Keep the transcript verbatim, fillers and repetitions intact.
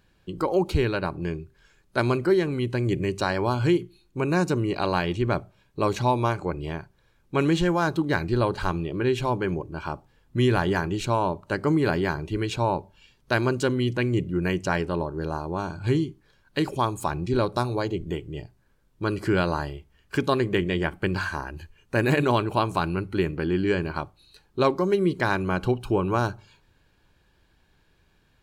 ก็โอเคระดับหนึ่งแต่มันก็ยังมีตังหงิดในใจว่าเฮ้ยมันน่าจะมีอะไรที่แบบเราชอบมากกว่านี้มันไม่ใช่ว่าทุกอย่างที่เราทำเนี่ยไม่ได้ชอบไปหมดนะครับมีหลายอย่างที่ชอบแต่ก็มีหลายอย่างที่ไม่ชอบแต่มันจะมีตังหงิดอยู่ในใจตลอดเวลาว่าเฮ้ยไอ้ความฝันที่เราตั้งไว้เด็กๆเนี่ยมันคืออะไรคือตอนเด็กๆเนี่ยอยากเป็นทหารแต่แน่นอนความฝันมันเปลี่ยนไปเรื่อยๆนะครับเราก็ไม่มีการมาทบทวนว่า